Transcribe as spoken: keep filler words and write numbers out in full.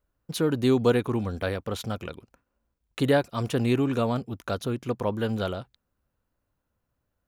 चड देव बरें करूं म्हणटा ह्या प्रस्नाक लागून. कित्याक, आमच्या नेरुल गांवांत उदकाचो इतलो प्रॉब्लम जाला.